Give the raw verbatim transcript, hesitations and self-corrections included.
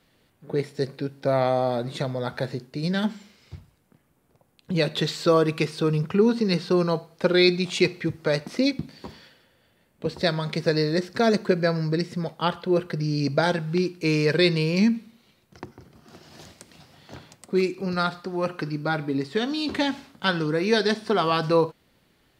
Questa è tutta, diciamo, la casettina. Gli accessori che sono inclusi ne sono tredici e più pezzi. Possiamo anche salire le scale. Qui abbiamo un bellissimo artwork di Barbie e René. Qui un artwork di Barbie e le sue amiche. Allora, io adesso la vado